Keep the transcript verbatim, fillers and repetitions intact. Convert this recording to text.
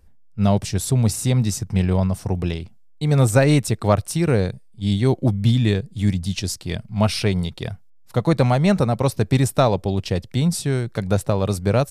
на общую сумму семьдесят миллионов рублей. Именно за эти квартиры ее убили юридические мошенники. В какой-то момент она просто перестала получать пенсию, когда стала разбираться,